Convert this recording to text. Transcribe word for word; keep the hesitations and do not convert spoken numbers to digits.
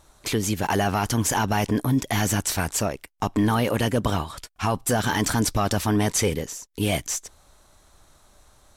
Inklusive aller Wartungsarbeiten und Ersatzfahrzeug. Ob neu oder gebraucht. Hauptsache ein Transporter von Mercedes. Jetzt.